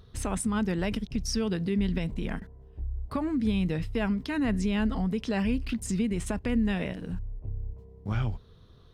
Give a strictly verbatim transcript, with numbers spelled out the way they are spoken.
recensement de l'agriculture de deux mille vingt et un. Combien de fermes canadiennes ont déclaré cultiver des sapins de Noël? Wow!